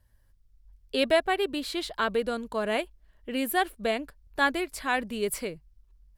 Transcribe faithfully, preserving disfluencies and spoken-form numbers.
এ ব্যাপারে বিশেষ আবেদন করায় রিজার্ভ ব্যাঙ্ক তাঁদের ছাড় দিয়েছে।